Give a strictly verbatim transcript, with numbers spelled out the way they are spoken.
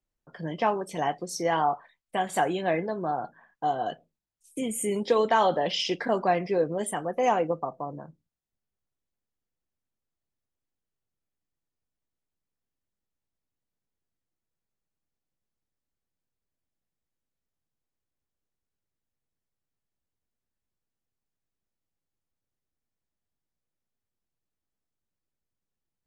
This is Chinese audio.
可能照顾起来不需要像小婴儿那么呃细心周到的时刻关注，有没有想过再要一个宝宝呢？